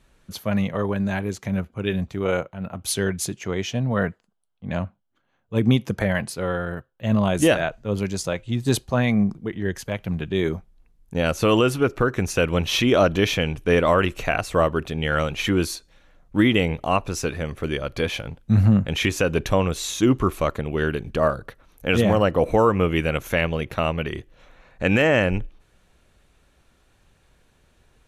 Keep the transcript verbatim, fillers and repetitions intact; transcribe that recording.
It's funny, or when that is kind of put it into a an absurd situation where, you know, like Meet the Parents or Analyze yeah. That. Those are just like, he's just playing what you expect him to do. Yeah, so Elizabeth Perkins said when she auditioned, they had already cast Robert De Niro, and she was reading opposite him for the audition. Mm-hmm. And she said the tone was super fucking weird and dark. And it's yeah. more like a horror movie than a family comedy. And then